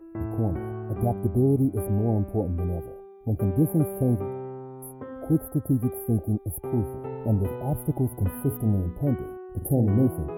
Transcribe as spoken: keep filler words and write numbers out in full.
The corner. Adaptability is more important than ever. When conditions change, quick strategic thinking is crucial, and with obstacles consistently impending, determination